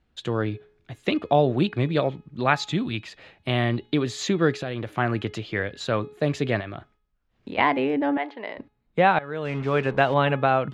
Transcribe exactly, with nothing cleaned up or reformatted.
story, I think all week, maybe all last two weeks. And it was super exciting to finally get to hear it. So thanks again, Emma. Yeah, dude, don't mention it. Yeah, I really enjoyed it. That line about